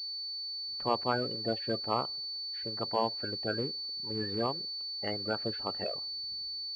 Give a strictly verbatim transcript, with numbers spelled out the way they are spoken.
Toa Payoh Industrial Park, Singapore Philatelic Museum and Raffles Hotel.